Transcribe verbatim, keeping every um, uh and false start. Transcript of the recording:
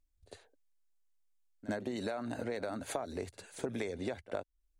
När bilan redan fallit förblev hjärtat